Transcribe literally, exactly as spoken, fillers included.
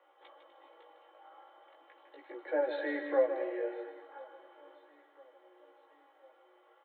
You can kind of see from the uh,